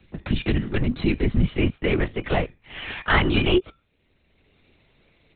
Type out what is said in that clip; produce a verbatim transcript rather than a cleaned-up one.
You're going to run in two businesses, theoretically. And you need